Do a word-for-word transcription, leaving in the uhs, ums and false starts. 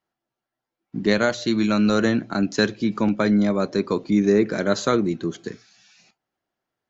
Gerra Zibil ondoren antzerki konpainia bateko kideek arazoak dituzte.